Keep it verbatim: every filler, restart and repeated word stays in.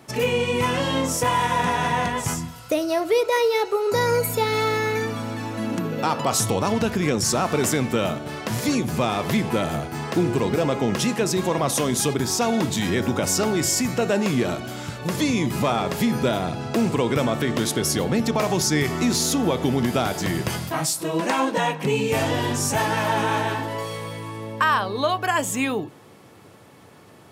Crianças, tenham vida em abundância. A Pastoral da Criança apresenta Viva a Vida, um programa com dicas e informações sobre saúde, educação e cidadania. Viva a Vida, um programa feito especialmente para você e sua comunidade. Pastoral da Criança. Alô, Brasil!